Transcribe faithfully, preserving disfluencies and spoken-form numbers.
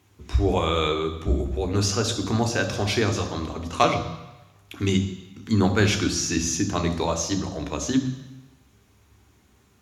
pour, euh, pour, pour ne serait-ce que commencer à trancher un certain nombre d'arbitrages, mais il n'empêche que c'est, c'est un lectorat cible en principe.